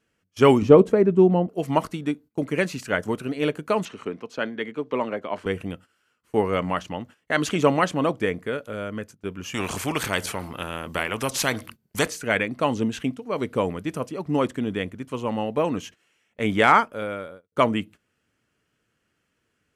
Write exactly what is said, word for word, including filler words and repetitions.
sowieso tweede doelman? Of mag hij de concurrentiestrijd? Wordt er een eerlijke kans gegund? Dat zijn denk ik ook belangrijke afwegingen voor uh, Marsman. Ja, misschien zal Marsman ook denken, uh, met de blessuregevoeligheid van uh, Bijlo, dat zijn wedstrijden en kansen misschien toch wel weer komen. Dit had hij ook nooit kunnen denken. Dit was allemaal een bonus. En ja, uh, kan die